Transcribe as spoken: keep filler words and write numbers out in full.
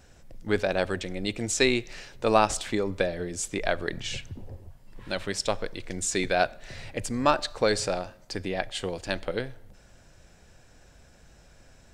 with that averaging. And you can see the last field there is the average. Now if we stop it, you can see that it's much closer to the actual tempo